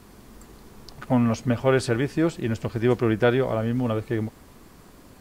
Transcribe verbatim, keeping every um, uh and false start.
con los mejores servicios y nuestro objetivo prioritario ahora mismo, una vez que